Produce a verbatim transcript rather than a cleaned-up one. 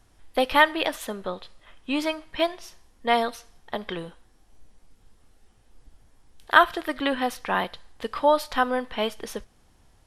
They can be assembled using pins, nails and glue. After the glue has dried, the coarse tamarind paste is applied.